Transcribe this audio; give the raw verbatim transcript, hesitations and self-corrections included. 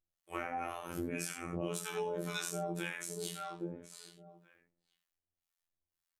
Well, if it's supposed to go for the Celtics.